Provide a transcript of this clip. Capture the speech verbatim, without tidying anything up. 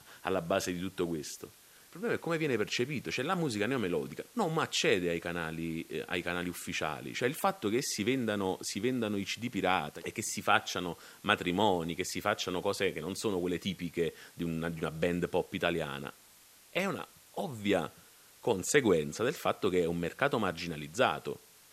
alla base di tutto questo. Il problema è come viene percepito, cioè la musica neomelodica non accede ai canali, eh, ai canali ufficiali, cioè il fatto che si vendano, si vendano i C D pirata e che si facciano matrimoni, che si facciano cose che non sono quelle tipiche di una, di una band pop italiana, è una ovvia conseguenza del fatto che è un mercato marginalizzato.